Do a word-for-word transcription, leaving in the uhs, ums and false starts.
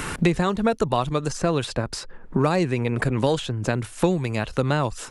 They found him at the bottom of the cellar steps, writhing in convulsions and foaming at the mouth.